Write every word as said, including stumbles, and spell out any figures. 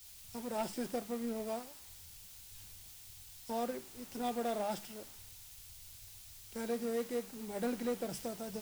अब राष्ट्रीय स्तर पर भी होगा। और इतना बड़ा राष्ट्र पहले जो एक एक मेडल के लिए तरसता था, जब